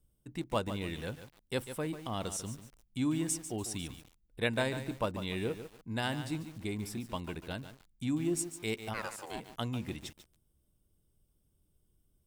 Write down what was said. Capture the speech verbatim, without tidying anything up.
രണ്ടായിരത്തി പതിനേഴില് F I R എസും U S O സിയും രണ്ടായിരത്തി പതിനേഴ് നാൻജിങ് ഗെയിംസിൽ പങ്കെടുക്കാൻ യു എസ് എ ആർ എസിനെ അംഗീകരിച്ചു.